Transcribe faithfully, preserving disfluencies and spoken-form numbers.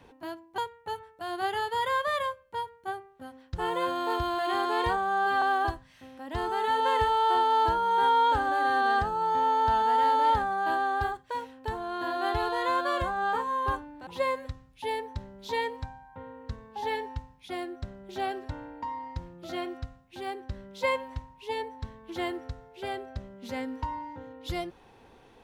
J'aime, j'aime, j'aime, j'aime, j'aime, j'aime.